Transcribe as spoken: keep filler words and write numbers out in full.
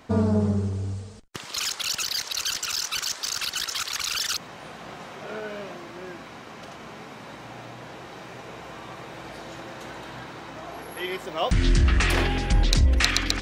You need some help?